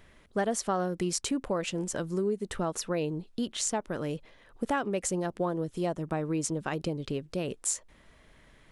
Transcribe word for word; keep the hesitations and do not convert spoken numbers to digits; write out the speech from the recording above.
Let us follow these two portions of Louis the twelfth's reign, each separately, without mixing up one with the other by reason of identity of dates.